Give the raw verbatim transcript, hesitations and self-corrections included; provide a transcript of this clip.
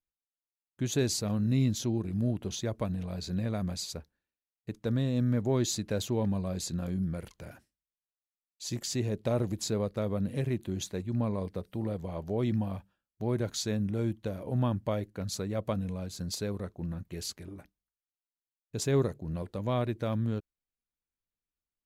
Kyseessä on niin suuri muutos japanilaisen elämässä, että me emme voi sitä suomalaisina ymmärtää. Siksi he tarvitsevat aivan erityistä Jumalalta tulevaa voimaa voidakseen löytää oman paikkansa japanilaisen seurakunnan keskellä. Ja seurakunnalta vaaditaan myös